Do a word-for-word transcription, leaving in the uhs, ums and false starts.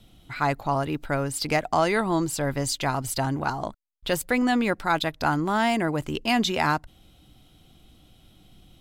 high-quality pros to get all your home service jobs done well. Just bring them your project online or with the Angie app.